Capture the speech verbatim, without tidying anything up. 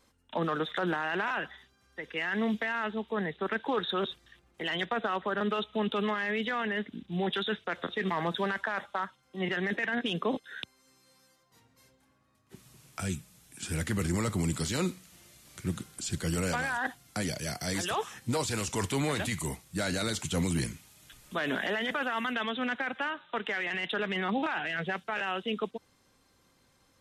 o no los traslada a la A D E. Se quedan un pedazo con estos recursos. El año pasado fueron dos punto nueve billones, muchos expertos firmamos una carta, inicialmente eran cinco. Ay, ¿será que perdimos la comunicación? Creo que se cayó la llamada. Ah, ya, ya, ahí está. No, se nos cortó un momentico, ya, ya la escuchamos bien. Bueno, el año pasado mandamos una carta porque habían hecho la misma jugada, habían separado cinco puntos.